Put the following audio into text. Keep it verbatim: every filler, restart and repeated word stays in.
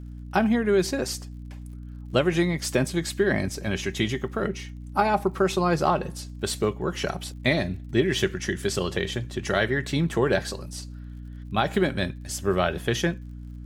I'm here to assist. Leveraging extensive experience and a strategic approach, I offer personalized audits, bespoke workshops, and leadership retreat facilitation to drive your team toward excellence. My commitment is to provide efficient,